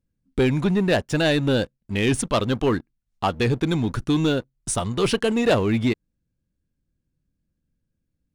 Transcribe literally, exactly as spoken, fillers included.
പെൺകുഞ്ഞിന്റെ അച്ഛനായെന്ന് nurse പറഞ്ഞപ്പോൾ അദ്ദേഹത്തിന്റെ മുഖത്തൂന്ന് സന്തോഷക്കണ്ണീരാ ഒഴുകിയെ.